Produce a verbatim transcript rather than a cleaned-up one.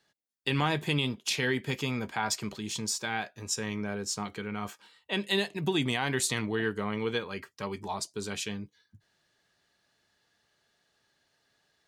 in my opinion, cherry picking the pass completion stat and saying that it's not good enough. And, and believe me, I understand where you're going with it, like that we lost possession.